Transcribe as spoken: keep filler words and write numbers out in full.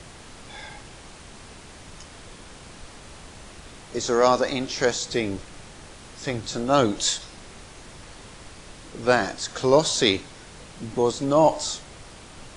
is a rather interesting thing to note, that Colossae was not